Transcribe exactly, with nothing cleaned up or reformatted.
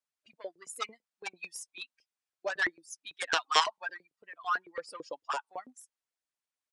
people listen when you speak, whether you speak it out loud, whether you put it on your social platforms.